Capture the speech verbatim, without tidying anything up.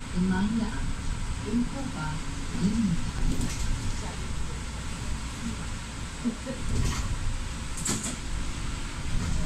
Gumala yung kuba yun.